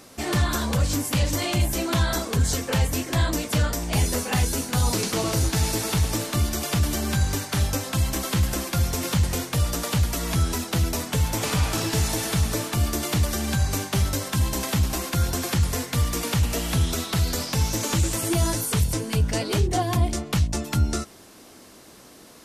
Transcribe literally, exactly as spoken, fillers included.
Очень снежная зима, лучший праздник нам идет, это праздник Новый год. Снятся стены календарь,